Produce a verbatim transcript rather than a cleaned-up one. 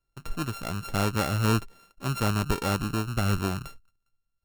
Todesanzeige erhält und seiner Beerdigung beiwohnt.